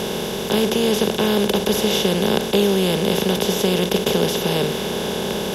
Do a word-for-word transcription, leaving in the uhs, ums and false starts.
Ideas of armed opposition are alien, if not to say ridiculous, for him.